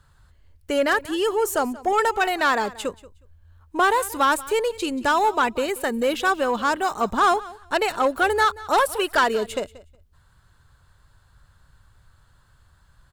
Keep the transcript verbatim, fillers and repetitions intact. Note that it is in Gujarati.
તેનાથી હું સંપૂર્ણપણે નારાજ છું. મારા સ્વાસ્થ્યની ચિંતાઓ માટે સંદેશાવ્યવહારનો અભાવ અને અવગણના અસ્વીકાર્ય છે.